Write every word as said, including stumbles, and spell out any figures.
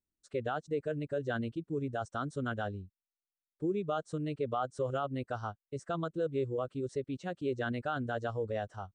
उसके दाज देकर निकल जाने की पूरी दास्तान सुना डाली। पूरी बात सुनने के बाद सोहराब ने कहा, इसका मतलब ये हुआ कि उसे पीछा किए जाने का अंदाजा हो गया था।